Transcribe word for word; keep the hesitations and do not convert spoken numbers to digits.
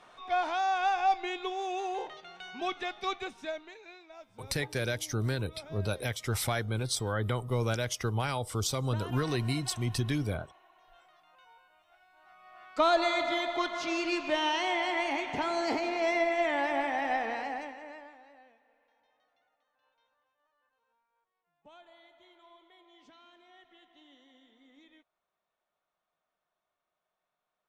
I'll take that extra minute or that extra five minutes, or I don't go that extra mile for someone that really needs me to do that.